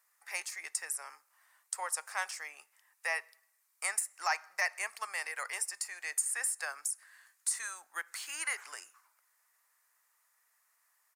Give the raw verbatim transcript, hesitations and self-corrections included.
patriotism towards a country that in, like that implemented or instituted systems to repeatedly